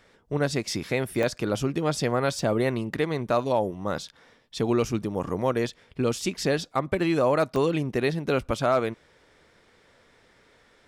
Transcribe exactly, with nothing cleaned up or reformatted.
unas exigencias que en las últimas semanas se habrían incrementado aún más. Según los últimos rumores, los Sixers han perdido ahora todo el interés en traspasar a Ben